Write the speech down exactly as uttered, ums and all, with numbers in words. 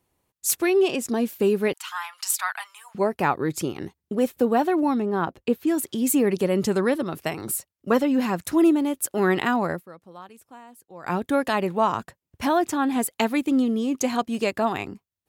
Spring is my favorite time to start a new workout routine. With the weather warming up, it feels easier to get into the rhythm of things. Whether you have twenty minutes or an hour for a Pilates class or outdoor guided walk, Peloton has everything you need to help you get going.